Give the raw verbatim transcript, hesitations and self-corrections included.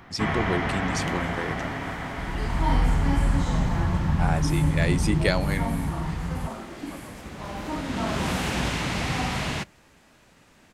Necesito Huelquín, dice por en Ah, sí, ahí sí quedamos en un